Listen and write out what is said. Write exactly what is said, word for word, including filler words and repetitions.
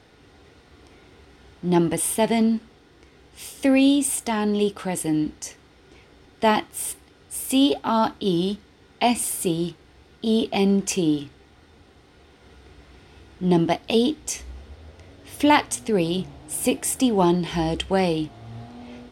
Number seven, three Stanley Crescent. That's C R E S C E N T. Number eight, Flat three, sixty-one Herd Way.